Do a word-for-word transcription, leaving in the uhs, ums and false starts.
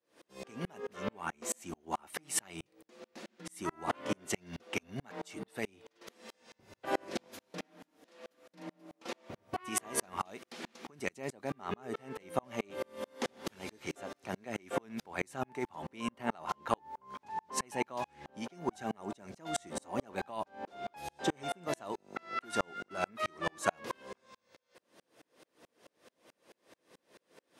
景物緬懷韶華飛逝，韶華見證景物全非。自喺上海，潘姐姐就跟媽媽去聽地方戲，但係佢其實更加喜歡步喺收音機旁邊聽流行曲。細細個已經會唱偶像周璇所有嘅歌，最喜歡嗰首叫做《兩條路上》。